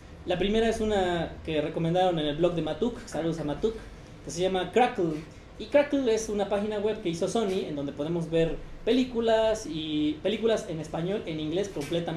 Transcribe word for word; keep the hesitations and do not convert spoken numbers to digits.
La primera es una que recomendaron en el blog de Matuk, saludos a Matuk, que se llama Crackle. Y Crackle es una página web que hizo Sony, en donde podemos ver películas y películas en español, en inglés completamente.